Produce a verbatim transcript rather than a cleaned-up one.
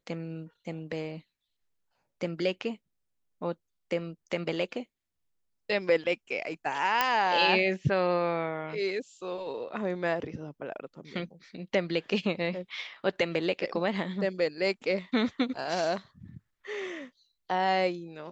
tem, tembe, tembleque o tem, tembeleque. Tembeleque, ahí está. Eso. Eso. A mí me da risa esa palabra también. Tembleque. O tembeleque, ¿cómo era? Tembeleque. Ah. Ay, no.